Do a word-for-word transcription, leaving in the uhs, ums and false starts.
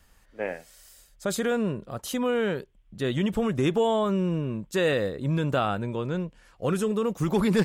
네. 사실은 팀을 이제 유니폼을 네 번째 입는다는 거는 어느 정도는 굴곡 있는